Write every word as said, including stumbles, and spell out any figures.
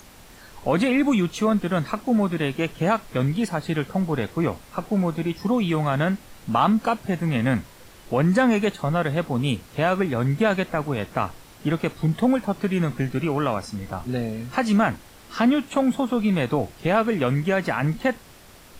어제 일부 유치원들은 학부모들에게 개학 연기 사실을 통보를 했고요. 학부모들이 주로 이용하는 맘카페 등에는 원장에게 전화를 해보니 개학을 연기하겠다고 했다. 이렇게 분통을 터뜨리는 글들이 올라왔습니다. 네. 하지만 한유총 소속임에도 개학을 연기하지 않겠,